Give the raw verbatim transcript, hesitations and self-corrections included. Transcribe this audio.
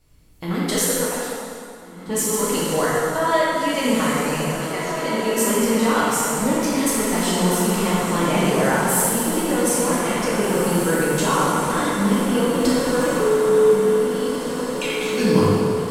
Am I just the professional Miss was looking for? But you didn't hire me. Yes, I didn't use LinkedIn Jobs. LinkedIn has professionals you can't find anywhere else. Even those who aren't actively looking for a new job, but might be open to the perfect